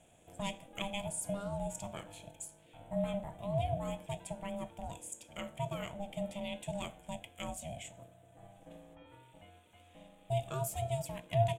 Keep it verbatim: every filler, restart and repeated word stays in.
Click I got a small list of options. Remember, only right-click to bring up the list. After that, we continue to left-click as usual. We also use our index